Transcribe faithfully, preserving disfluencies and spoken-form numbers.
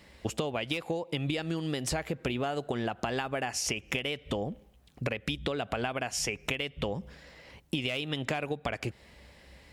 Gustavo Vallejo, envíame un mensaje privado con la palabra secreto. Repito, la palabra secreto. Y de ahí me encargo para que